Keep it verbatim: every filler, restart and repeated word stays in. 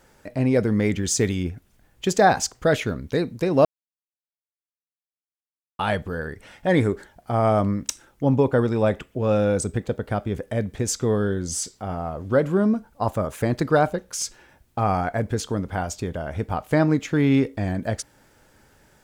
any other major city, just ask, pressure them. They they love library. Anywho, um, one book I really liked was I picked up a copy of Ed Piskor's uh, Red Room off of Fantagraphics. Uh, Ed Piskor in the past, he had uh, Hip Hop Family Tree and X.